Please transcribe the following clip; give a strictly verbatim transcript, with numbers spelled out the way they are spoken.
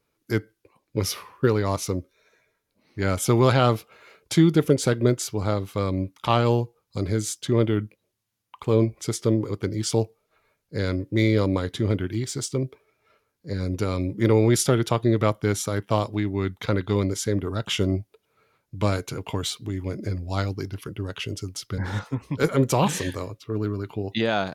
It was really awesome. Yeah. So we'll have two different segments. We'll have um, Kyle on his two hundred clone system with an E S O L, and me on my two hundred E system. And, um, you know, when we started talking about this, I thought we would kind of go in the same direction. But of course, we went in wildly different directions. It's been, it's awesome, though. It's really, really cool. Yeah.